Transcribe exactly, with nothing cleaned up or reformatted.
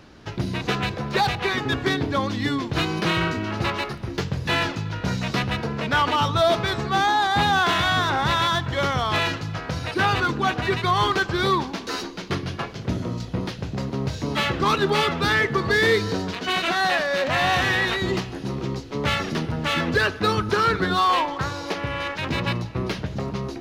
Just can't depend on you. Now my love is mine, girl. Tell me what you gonna do. Cause you won't think for me. Hey, hey. Just don't turn me on.